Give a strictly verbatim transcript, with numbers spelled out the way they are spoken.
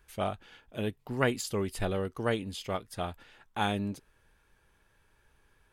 a great storyteller, a great instructor, and